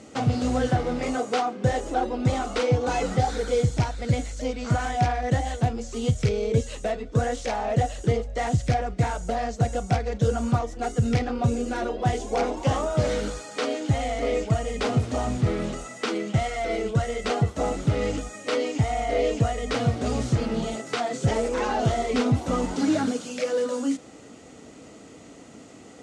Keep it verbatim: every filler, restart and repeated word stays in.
I mean, you a lover, man, I walk back, club with me, I'm big like double this. Poppin' in cities, I ain't heard of. Let me see your titties, baby, put a shirt up. Lift that skirt up, got buns like a burger. Do the most, not the minimum, you not a waste worker. Hey, what it do for free? Hey, what it do for free? Hey, what it do when you see me in the club? Say, I love you for free, I make it yellow when we